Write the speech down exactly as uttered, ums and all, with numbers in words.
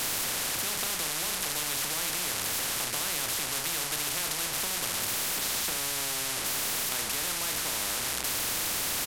Phil found a lump below his right ear. A biopsy revealed that he had lymphoma. So I get in my car.